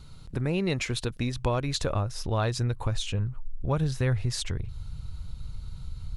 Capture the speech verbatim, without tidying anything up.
The main interest of these bodies to us lies in the question, what is their history?